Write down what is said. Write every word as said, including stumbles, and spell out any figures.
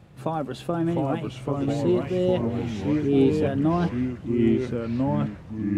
Fibrous foam anyway. Fibrous foam. See it there. Here's a knife. Here's a knife.